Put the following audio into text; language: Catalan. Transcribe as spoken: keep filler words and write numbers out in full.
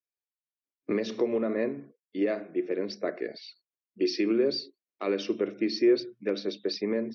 Més comunament, hi ha diferents taques, visibles a les superfícies dels espècimens